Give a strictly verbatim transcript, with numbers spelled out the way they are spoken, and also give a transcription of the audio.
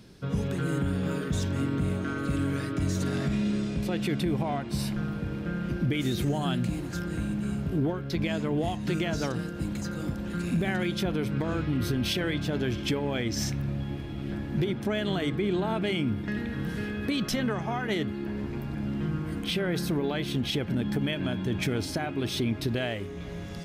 Let your two hearts beat as one. Work together, walk together, bear each other's burdens and share each other's joys. Be friendly, be loving, be tender-hearted. Cherish the relationship and the commitment that you're establishing today.